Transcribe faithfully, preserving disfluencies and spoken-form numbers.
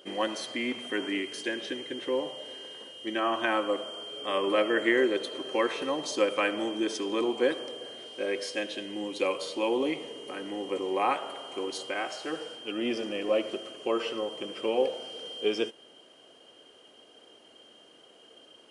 One speed for the extension control. We now have a, a lever here that's proportional, so if I move this a little bit, that extension moves out slowly. If I move it a lot, it goes faster. The reason they like the proportional control is if